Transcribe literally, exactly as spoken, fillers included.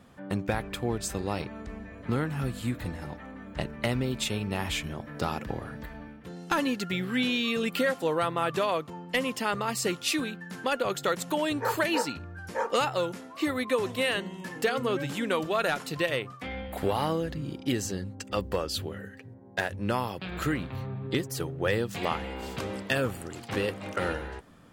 and back towards the light. Learn how you can help at m h a national dot org. I need to be really careful around my dog. Anytime I say Chewy, my dog starts going crazy. Uh-oh, here we go again. Download the You Know What app today. Quality isn't a buzzword. At Knob Creek, it's a way of life. Every bit earned.